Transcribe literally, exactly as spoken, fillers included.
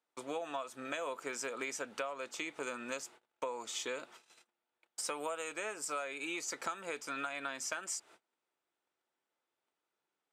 Walmart's milk is at least a dollar cheaper than this bullshit. So what it is, like, he used to come here to the ninety-nine cents.